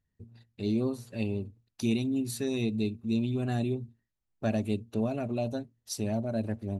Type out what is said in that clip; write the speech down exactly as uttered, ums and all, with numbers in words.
Ellos eh, quieren irse de, de, de millonarios para que toda la plata sea para